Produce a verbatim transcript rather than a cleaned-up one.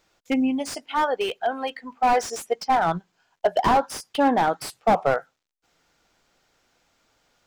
The municipality only comprises the town of Oudtshoorn proper.